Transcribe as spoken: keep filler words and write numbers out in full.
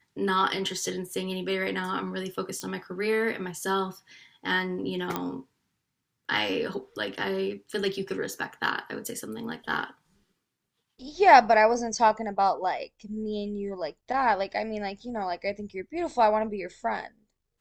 not interested in seeing anybody right now. I'm really focused on my career and myself. And, you know, I hope, like, I feel like you could respect that. I would say something like that. Yeah, but I wasn't talking about like me and you like that. Like, I mean, like, you know, like I think you're beautiful. I want to be your friend.